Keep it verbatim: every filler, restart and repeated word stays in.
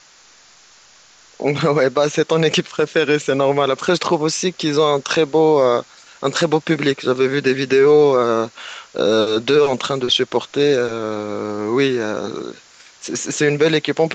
Ouais, ouais, bah c'est ton équipe préférée, c'est normal. Après, je trouve aussi qu'ils ont un très beau, euh, un très beau public. J'avais vu des vidéos euh, euh, d'eux en train de supporter. Euh, oui, euh, c'est c'est une belle équipe. En